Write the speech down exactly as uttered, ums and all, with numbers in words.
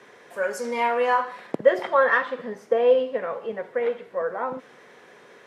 frozen area. This one actually can stay, you know, in the fridge for long.